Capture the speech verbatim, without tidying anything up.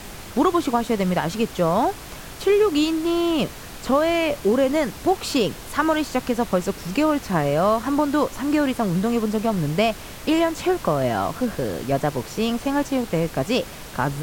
물어보시고 하셔야 됩니다. 아시겠죠? 칠육이이 님, 저의 올해는 복싱 삼월에 시작해서 벌써 구 개월 차예요. 한 번도 삼 개월 이상 운동해 본 적이 없는데 일 년 채울 거예요. 흐흐. 여자 복싱 생활체육대회까지 가즈